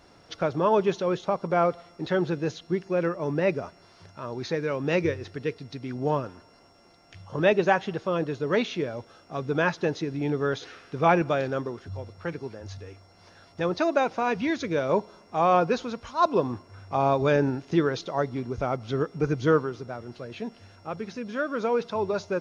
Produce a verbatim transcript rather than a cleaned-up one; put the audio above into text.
Cosmologists always talk about in terms of this Greek letter omega. Uh, we say that omega is predicted to be one. Omega is actually defined as the ratio of the mass density of the universe divided by a number which we call the critical density. Now, until about five years ago, uh, this was a problem uh, when theorists argued with, obser with observers about inflation, uh, because the observers always told us that